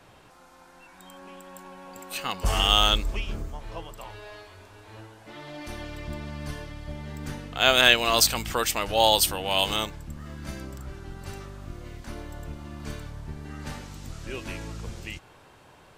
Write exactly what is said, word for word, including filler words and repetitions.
Come on. I haven't had anyone else come approach my walls for a while, man. Building complete.